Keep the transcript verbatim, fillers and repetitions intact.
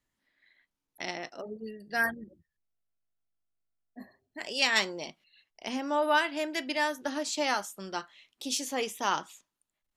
Eee, o yüzden Ha, yani hem o var hem de biraz daha şey aslında kişi sayısı az.